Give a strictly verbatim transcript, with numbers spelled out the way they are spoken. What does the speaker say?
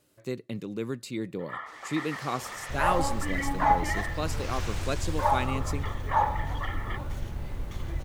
and delivered to your door. Treatment costs thousands less than braces, plus they offer flexible financing.